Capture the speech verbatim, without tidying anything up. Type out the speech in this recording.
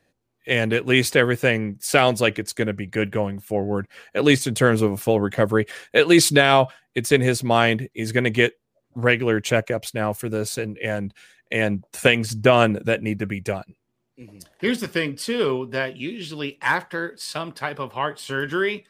And at least everything sounds like it's going to be good going forward, at least in terms of a full recovery. At least now it's in his mind. He's going to get regular checkups now for this and and and things done that need to be done. Mm-hmm. Here's the thing, too, that usually after some type of heart surgery,